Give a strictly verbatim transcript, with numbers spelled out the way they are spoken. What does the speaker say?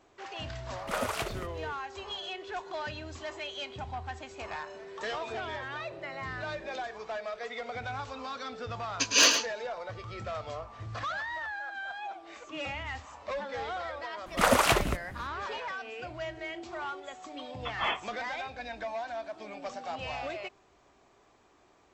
Tape ko. True. Yeah, sige, intro ko. Useless na yung intro ko kasi sira. Okay, okay. Live na lang. Live na live po tayo, mga kaibigan. Magandang hapon. Welcome to the bar. Belia, o nakikita mo? Yes. Okay. Hello. Basketball player. Ah, she okay. helps the women from Las Piñas. Maganda right? lang kanyang gawa. Nakakatulong pa sa kapwa. Yeah.